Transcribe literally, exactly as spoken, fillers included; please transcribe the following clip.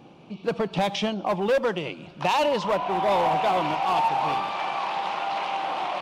the protection of liberty. That is what the role of government ought to be.